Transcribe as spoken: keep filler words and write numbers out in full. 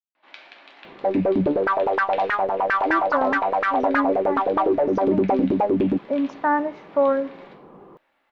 In Spanish for